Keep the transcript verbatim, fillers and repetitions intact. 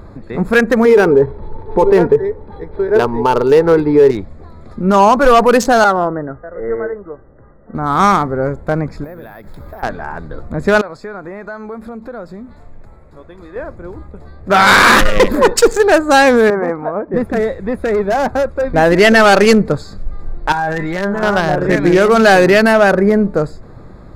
¿Sí? Un frente muy grande, potente. La Marlene Oliveri. No, pero va por esa edad más o menos. La Rocío Marengo. No, pero está next level. ¿Qué estás hablando? Encima la Rocío no tiene tan buen frontero, ¿sí? No tengo idea, pregunto. ¡Ah! Mucho se la sabe de memoria. De esa, de esa edad. La Adriana Barrientos. Adriana ah, Barrientos. Se pidió con la Adriana Barrientos.